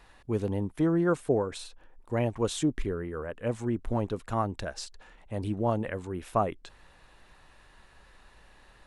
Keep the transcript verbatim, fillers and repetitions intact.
With an inferior force, Grant was superior at every point of contest, and he won every fight.